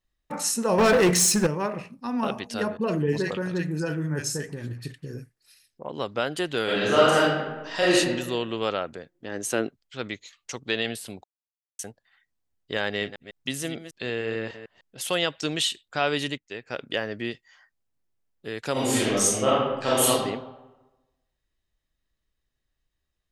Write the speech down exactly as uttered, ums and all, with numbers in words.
Artısı da var, eksisi de var Tabii ama tabii. yapılabilecek Mutlaka. bence güzel bir meslek yani Türkiye'de. Valla bence de öyle. Zaten her işin bir zorluğu var abi. Yani sen tabii ki çok deneyimlisin bu konuda. Yani bizim eee, son yaptığım iş kahvecilikti. Ka- Yani bir e, kamu Kamu firmasında, firmasında kamusal kamusal diyeyim.